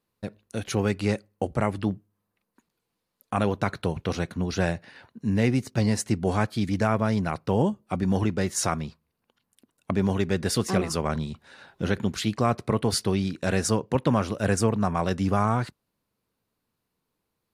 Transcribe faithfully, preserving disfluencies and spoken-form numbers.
člověk je opravdu, anebo takto to řeknu, že nejvíc peněz ty bohatí vydávají na to, aby mohli být sami. Aby mohli být desocializovaní. Ano. Řeknu příklad, proto stojí, rezo, proto máš rezort na Maledivách,